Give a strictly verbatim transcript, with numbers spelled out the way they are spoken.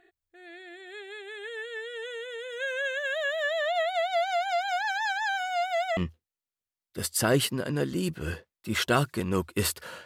Das Zeichen einer Liebe, die stark genug ist,